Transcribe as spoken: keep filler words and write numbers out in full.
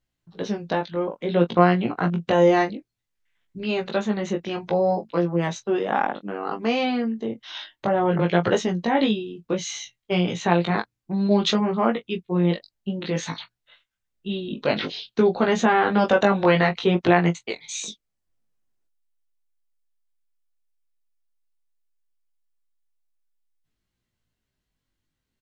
presentarlo el otro año, a mitad de año. Mientras en ese tiempo, pues voy a estudiar nuevamente para volverlo a presentar y pues que salga mucho mejor y poder ingresar. Y bueno, tú con esa nota tan buena, ¿qué planes tienes?